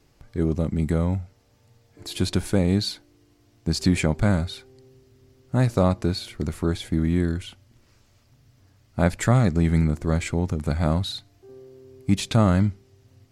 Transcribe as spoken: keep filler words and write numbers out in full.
It would let me go. It's just a phase. This too shall pass. I thought this for the first few years. I've tried leaving the threshold of the house. Each time,